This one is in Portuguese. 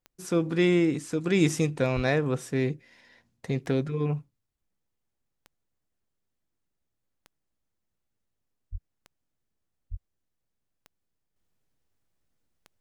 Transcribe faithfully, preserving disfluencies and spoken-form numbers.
sobre, sobre isso, então, né? Você tem todo.